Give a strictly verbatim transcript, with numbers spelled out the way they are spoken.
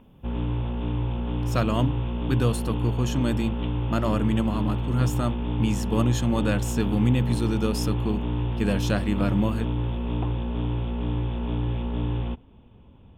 سلام، به داستاکو خوش اومدین. من آرمین محمدپور هستم، میزبان شما در سومین اپیزود داستاکو که در شهریور ماه